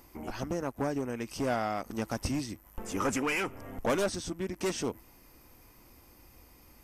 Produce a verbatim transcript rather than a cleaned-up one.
Hambe na kuaje unaelekea nyakati hizi? Kwani asisubiri kesho?